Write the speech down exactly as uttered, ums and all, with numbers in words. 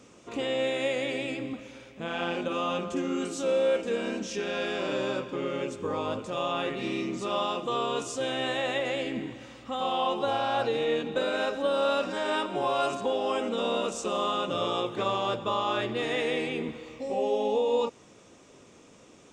Came, and unto certain shepherds brought tidings of the same, how that in Bethlehem was born the Son of God by name. Oh,